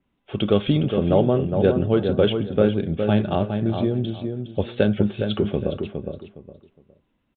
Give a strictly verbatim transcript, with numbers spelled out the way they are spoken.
Fotografien von Naumann werden heute beispielsweise im Fine Art Museum of San Francisco verwahrt.